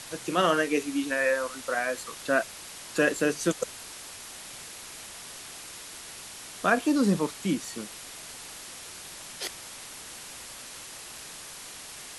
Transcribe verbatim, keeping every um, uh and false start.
settimana non è che si dice ho ripreso, cioè, cioè se, se... ma perché tu sei fortissimo.